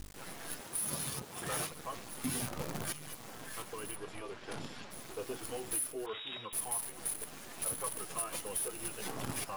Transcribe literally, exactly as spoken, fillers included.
That's what I did with the other test. But this is mostly for heating of coffee at a couple of times. So instead of using uh,